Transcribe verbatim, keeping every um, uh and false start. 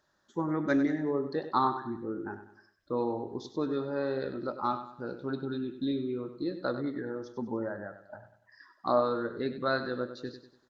उसको हम लोग गन्ने में बोलते हैं आँख निकलना। तो उसको जो है मतलब आँख थोड़ी थोड़ी निकली हुई होती है, तभी जो है उसको बोया जाता है। और एक बार जब अच्छे से